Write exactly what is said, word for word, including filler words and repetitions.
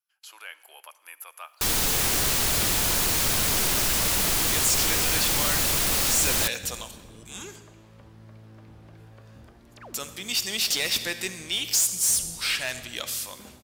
sudenkuopat, niin tota... Jetzt klettere ich mal diese Leiter nach oben. Dann bin ich nämlich gleich bei den nächsten Suchscheinwerfern.